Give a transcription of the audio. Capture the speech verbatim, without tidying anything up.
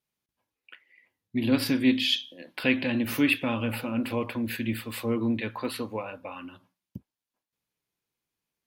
Milosevic trägt eine furchtbare Verantwortung für die Verfolgung der Kosovo-Albaner.